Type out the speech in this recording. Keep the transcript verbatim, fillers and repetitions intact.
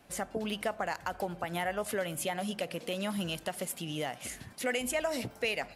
pública para acompañar a los florencianos y caqueteños en estas festividades. Florencia los espera